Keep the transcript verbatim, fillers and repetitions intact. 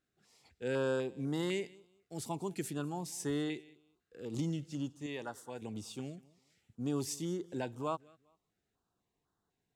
Euh, mais on se rend compte que finalement, c'est l'inutilité à la fois de l'ambition, mais aussi la gloire